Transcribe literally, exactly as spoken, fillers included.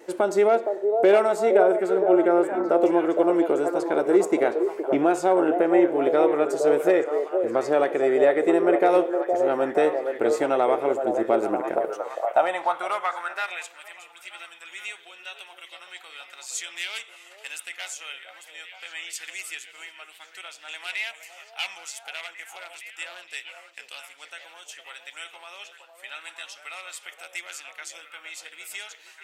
expansivas, pero aún así, cada vez que salen publicados datos macroeconómicos de estas características, y más aún el P M I publicado por el H S B C, en base a la credibilidad que tiene el mercado, pues obviamente presiona a la baja los principales mercados. También en cuanto a Europa, comentarles, como decíamos al principio también del vídeo, buen dato macroeconómico durante la sesión de hoy. En este caso hemos tenido P M I servicios y P M I manufacturas en Alemania. Ambos esperaban que fueran respectivamente en torno a cincuenta coma ocho y cuarenta y nueve coma dos. Finalmente han superado las expectativas. En el caso del P M I servicios